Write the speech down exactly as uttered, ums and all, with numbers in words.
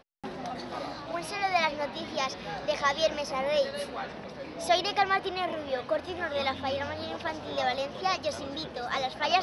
Pulsero de las noticias de Javier Mesa Reig. Soy Necar Martínez Rubio, cortinos de la Falla Mayor Infantil de Valencia, y os invito a las fallas